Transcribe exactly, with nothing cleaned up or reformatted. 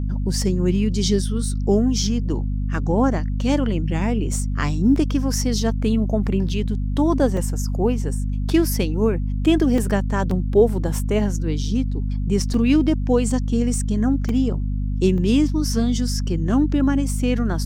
o senhorio de Jesus ungido. Agora, quero lembrar-lhes, ainda que vocês já tenham compreendido todas essas coisas, que o Senhor, tendo resgatado um povo das terras do Egito, destruiu depois aqueles que não criam. E mesmo os anjos que não permaneceram nas